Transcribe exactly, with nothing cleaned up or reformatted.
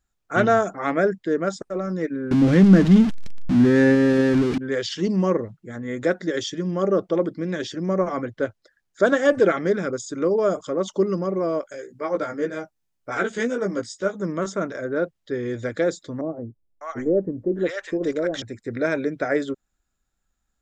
مم. انا عملت مثلا المهمه دي ل عشرين مره، يعني جات لي عشرين مره، طلبت مني عشرين مره وعملتها. فانا قادر اعملها، بس اللي هو خلاص كل مره بقعد اعملها. عارف هنا لما تستخدم مثلا اداه ذكاء اصطناعي اللي هي تنتج لك الشغل ده، يعني تكتب لها اللي انت عايزه